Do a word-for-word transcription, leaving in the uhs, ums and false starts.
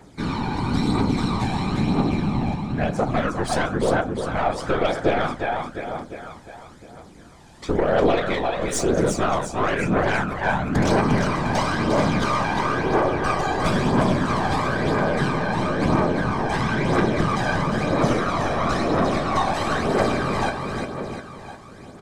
That's one hundred percent the house goes down, down, down, down, to where I like it. It's the mouth right in the hand.